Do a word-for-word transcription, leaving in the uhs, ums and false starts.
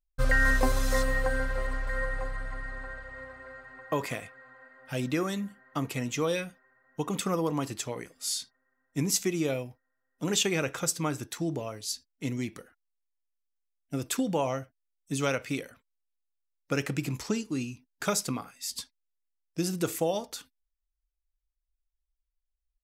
Okay, how you doing? I'm Kenny Gioia. Welcome to another one of my tutorials. In this video, I'm going to show you how to customize the toolbars in Reaper. Now the toolbar is right up here, but it could be completely customized. This is the default,